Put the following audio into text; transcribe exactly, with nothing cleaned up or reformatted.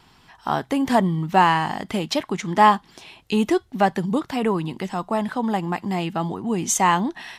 uh, tinh thần và thể chất của chúng ta. Ý thức và từng bước thay đổi những cái thói quen không lành mạnh này vào mỗi buổi sáng